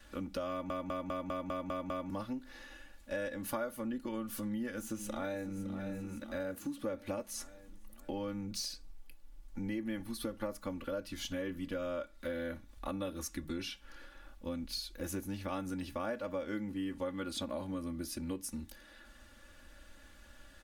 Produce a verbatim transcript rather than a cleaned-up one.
und da ma, ma, ma, ma, ma, ma, ma machen. Äh, Im Fall von Nico und von mir ist es ein, ein äh, Fußballplatz und neben dem Fußballplatz kommt relativ schnell wieder äh, anderes Gebüsch und es ist jetzt nicht wahnsinnig weit, aber irgendwie wollen wir das schon auch immer so ein bisschen nutzen.